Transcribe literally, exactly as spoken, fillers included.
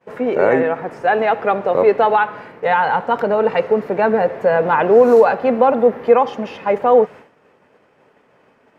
توفيق يعني لو هتسالني اكرم توفيق طبعا يعني اعتقد هو اللي هيكون في جبهه معلول، واكيد برضو كيروش مش هيفوت